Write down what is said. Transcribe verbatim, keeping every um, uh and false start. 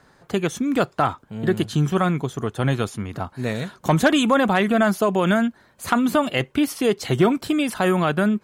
주택에 숨겼다 이렇게 진술한 것으로 전해졌습니다. 네. 검찰이 이번에 발견한 서버는 삼성 에피스의 재경팀이 사용하던